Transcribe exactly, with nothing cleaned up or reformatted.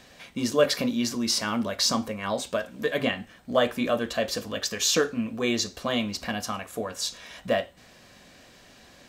These licks can easily sound like something else, but again, like the other types of licks, there's certain ways of playing these pentatonic fourths that